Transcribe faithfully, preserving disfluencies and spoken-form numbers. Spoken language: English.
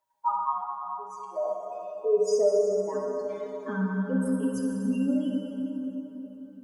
on this field is so profound. Um, it's, it's really